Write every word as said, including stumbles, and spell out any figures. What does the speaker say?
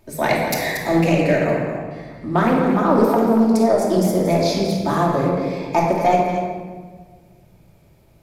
It's like, okay, girl. My Molly finally tells Issa that she's bothered at the fact